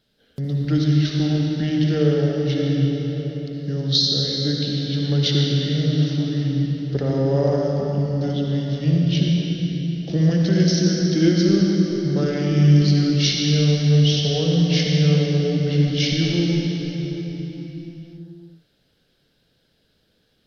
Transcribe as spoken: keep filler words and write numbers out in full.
No Brasil Farroupilha, onde eu saí daqui de Machadinho, fui pra lá em dois mil e vinte com muita incerteza, mas eu tinha um sonho, tinha um objetivo.